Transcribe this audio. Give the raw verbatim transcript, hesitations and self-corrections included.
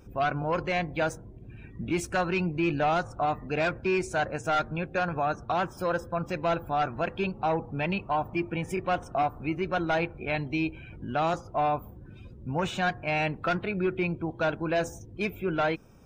For more than just discovering the laws of gravity, Sir Isaac Newton was also responsible for working out many of the principles of visible light and the laws of motion and contributing to calculus, if you like.